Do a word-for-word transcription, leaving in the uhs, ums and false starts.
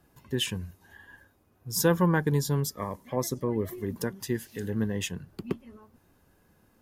In addition, several mechanisms are possible with reductive elimination.